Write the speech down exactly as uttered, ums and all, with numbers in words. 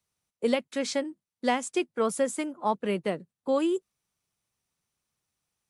electrician, plastic processing operator, कोई